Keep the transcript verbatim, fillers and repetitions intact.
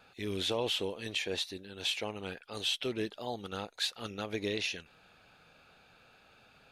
He was also interested in astronomy and studied almanacs and navigation.